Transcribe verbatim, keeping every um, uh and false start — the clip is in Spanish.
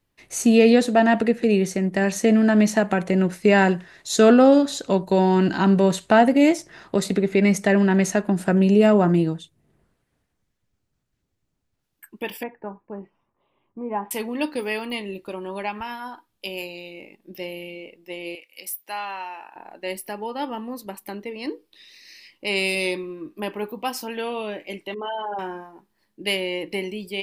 Si ellos van a preferir sentarse en una mesa aparte nupcial solos o con ambos padres, o si prefieren estar en una mesa con familia o amigos. Perfecto, pues mira, según lo que veo en el cronograma eh, de, de esta, de esta boda, vamos bastante bien. Eh, Me preocupa solo el tema de- del D J,